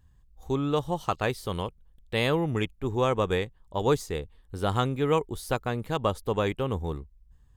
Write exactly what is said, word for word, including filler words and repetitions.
ষোল্লশ সাতাইশ চনত তেওঁৰ মৃত্যু হোৱাৰ বাবে অৱশ্যে জাহাংগীৰৰ উচ্চাকাংক্ষা বাস্তৱায়িত নহ'ল।